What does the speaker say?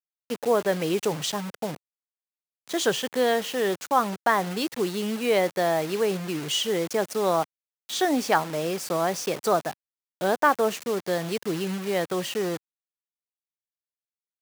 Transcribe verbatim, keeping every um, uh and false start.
历过的每一种伤痛。这首诗歌是创办泥土音乐的一位女士，叫做盛小梅所写作的，而大多数的泥土音乐都是